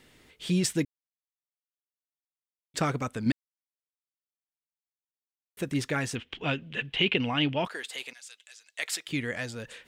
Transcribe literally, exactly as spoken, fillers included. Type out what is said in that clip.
He's the talk about the that these guys have uh, taken. Lonnie Walker is taken as, a, as an executor, as a